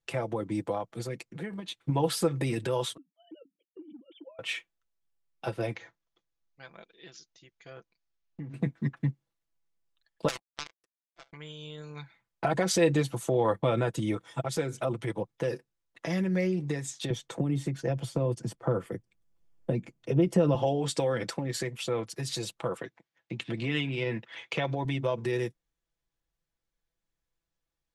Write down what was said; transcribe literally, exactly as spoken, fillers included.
Cowboy Bebop. It's like very much most of the adults watch, I think. Man, that is a deep cut. Like, I mean, like I said this before, well, not to you. I've said this to other people that anime that's just twenty-six episodes is perfect. Like if they tell the whole story in twenty-six episodes, it's just perfect. Like, beginning in Cowboy Bebop did it.